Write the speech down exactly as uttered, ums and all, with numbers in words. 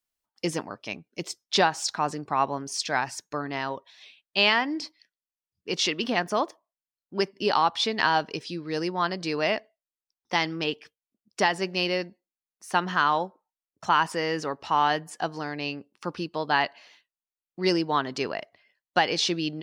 isn't working. It's just causing problems, stress, burnout, and it should be canceled with the option of, if you really want to do it, then make designated somehow classes or pods of learning for people that really want to do it. But it should be